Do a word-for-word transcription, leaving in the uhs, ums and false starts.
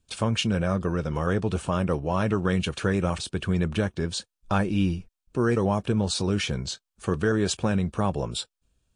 function and algorithm are able to find a wider range of trade-offs between objectives, that is, Pareto optimal solutions, for various planning problems.